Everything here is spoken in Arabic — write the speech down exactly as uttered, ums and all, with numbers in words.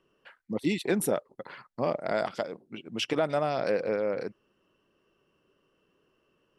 مفيش، انسى. اه. آه، مشكله ان انا آه، آه،